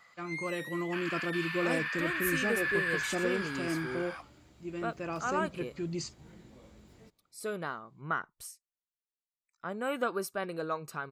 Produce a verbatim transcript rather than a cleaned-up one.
ancora economica tra I virgolette, perché don't see diciamo this che col being passare del extremely useful, tempo but diventerà I like sempre it. più dis- So now, maps. I know that we're spending a long time